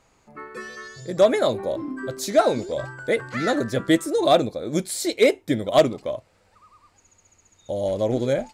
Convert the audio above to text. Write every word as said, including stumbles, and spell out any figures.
え、ダメなのか？あ、違うのか？え、なんかじゃあ別のがあるのか？写し絵っていうのがあるのか？あー、なるほどね。